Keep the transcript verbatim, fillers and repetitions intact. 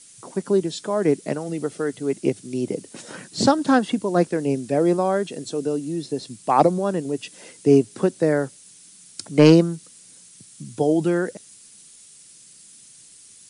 quickly discard it and only refer to it if needed. Sometimes people like their name very large, and so they'll use this bottom one in which they've put their name bolder